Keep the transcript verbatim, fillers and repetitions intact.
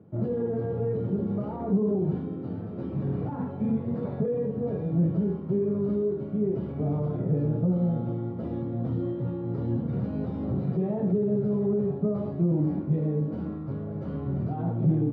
Standing away from the weekend, I could